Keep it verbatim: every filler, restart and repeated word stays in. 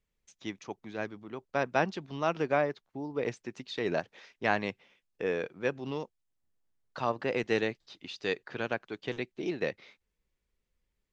Ki çok güzel bir blok. Ben, bence bunlar da gayet cool ve estetik şeyler. Yani e, ve bunu kavga ederek işte kırarak dökerek değil de